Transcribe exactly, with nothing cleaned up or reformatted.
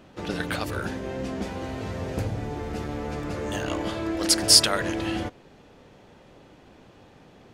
to their cover. Now, let's get started.